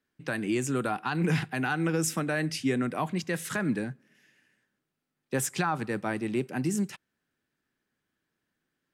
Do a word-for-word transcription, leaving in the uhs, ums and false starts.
dein Esel oder ein anderes von deinen Tieren und auch nicht der Fremde, der Sklave, der bei dir lebt, an diesem Tag